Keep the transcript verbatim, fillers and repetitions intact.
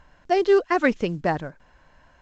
They do everything better.